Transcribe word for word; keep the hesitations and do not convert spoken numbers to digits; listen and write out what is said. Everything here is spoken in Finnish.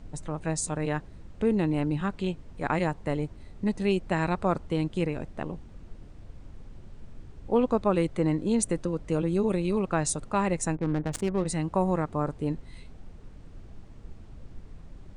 professoria Pynnöniemi haki ja ajatteli, nyt riittää raporttien kirjoittelu. Ulkopoliittinen instituutti oli juuri julkaissut kahdeksankymmentäsivuisen kohuraportin,